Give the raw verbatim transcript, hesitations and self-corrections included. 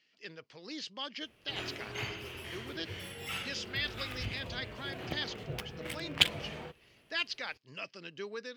In the police budget, that's got nothing to do with it. Dismantling the anti-crime task force, the Blaine Commission, that's got nothing to do with it